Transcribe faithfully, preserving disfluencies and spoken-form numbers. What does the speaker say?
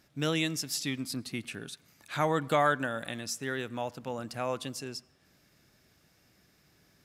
millions of students and teachers. Howard Gardner and his theory of multiple intelligences,